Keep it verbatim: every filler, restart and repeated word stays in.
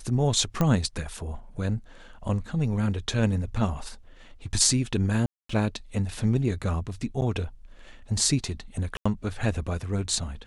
the more surprised, therefore, when, on coming round a turn in the path, he perceived a man clad in the familiar garb of the order, and seated in a clump of heather by the roadside.